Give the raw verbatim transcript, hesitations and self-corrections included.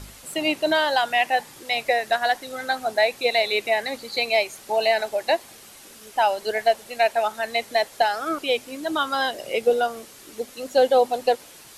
ඉස්සෙ හිතුණා ළමයාටත් මේක ගහලා තිබුණා නම් හොඳයි කියලා එළියට යන විශේෂයෙන් එයා ඉස්කෝලේ යනකොට තවදුරටත් ඉතින් රට වහන්නෙත් නැත්තම් ඒකින්ද මම ඒගොල්ලන් බුකින්ග්ස් වලට ඕපන් කර